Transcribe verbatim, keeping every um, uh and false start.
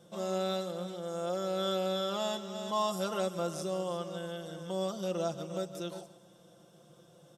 ماه رمضان ماه رحمت